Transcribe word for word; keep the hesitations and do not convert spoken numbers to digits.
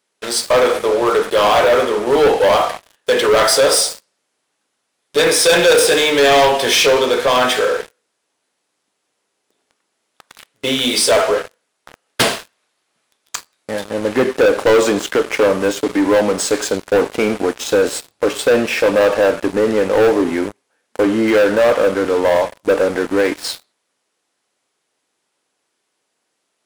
out of the Word of God, out of the rule book that directs us, then send us an email to show to the contrary. Be ye separate. And a good uh, closing scripture on this would be Romans six and fourteen, which says, "For sin shall not have dominion over you, for ye are not under the law, but under grace."